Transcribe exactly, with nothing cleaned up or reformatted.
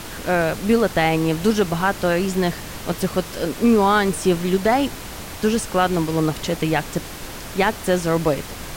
бюлетенів, дуже багато різних оцих от нюансів людей. Дуже складно було навчити, як це, як це зробити.